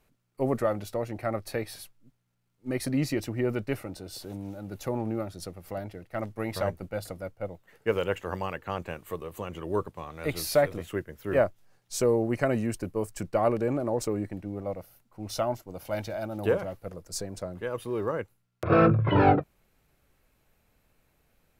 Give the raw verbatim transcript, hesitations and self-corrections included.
overdrive and distortion kind of takes makes it easier to hear the differences in and the tonal nuances of a flanger. It kind of brings right. out the best of that pedal. You have that extra harmonic content for the flanger to work upon as, exactly. it's, as it's sweeping through. Yeah. So we kind of used it both to dial it in, and also you can do a lot of cool sounds with a flanger and an overdrive yeah. pedal at the same time. Yeah, absolutely right.